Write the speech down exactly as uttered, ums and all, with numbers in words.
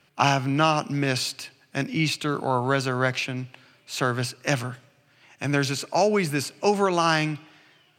I have not missed an Easter or a resurrection service ever. And there's this always this overlying